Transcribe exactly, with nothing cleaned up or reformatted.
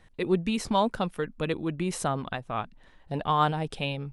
It would be small comfort, but it would be some, I thought, and on I came,